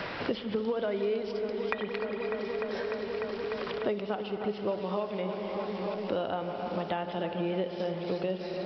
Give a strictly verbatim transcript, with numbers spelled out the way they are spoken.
This is the wood I used. I think it's actually a piece of old mahogany, but um, my dad said I could use it, so it's all good.